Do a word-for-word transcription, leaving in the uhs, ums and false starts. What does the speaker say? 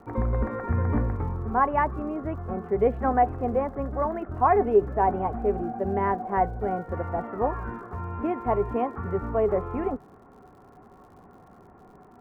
Mariachi music and traditional Mexican dancing were only part of the exciting activities the Mavs had planned for the festival. Kids had a chance to display their shooting